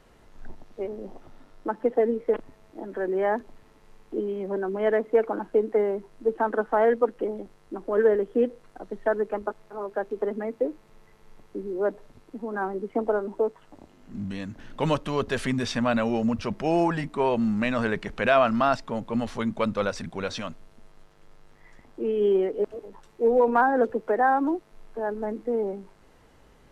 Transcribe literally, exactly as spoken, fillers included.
eh, más que felices en realidad, y bueno, muy agradecida con la gente de San Rafael porque nos vuelve a elegir a pesar de que han pasado casi tres meses, y bueno, es una bendición para nosotros. Bien, ¿cómo estuvo este fin de semana? ¿Hubo mucho público, menos de lo que esperaban, más? ¿Cómo, cómo fue en cuanto a la circulación? Y eh, hubo más de lo que esperábamos, realmente